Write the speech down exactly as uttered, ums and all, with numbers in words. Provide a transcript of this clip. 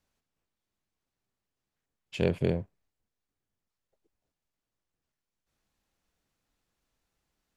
شايف ايه؟